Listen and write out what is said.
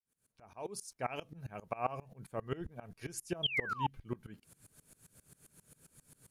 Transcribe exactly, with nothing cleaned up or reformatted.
Der Haus, Garten, Herbar und Vermögen an Christian Gottlieb Ludwig.